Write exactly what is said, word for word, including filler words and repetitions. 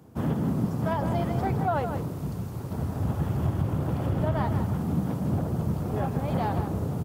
Start seeing the trick going. Done it? Yeah.